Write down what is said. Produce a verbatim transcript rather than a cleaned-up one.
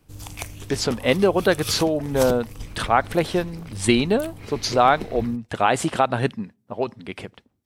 bis zum Ende runtergezogene Tragflächensehne sozusagen um dreißig Grad nach hinten, nach unten gekippt.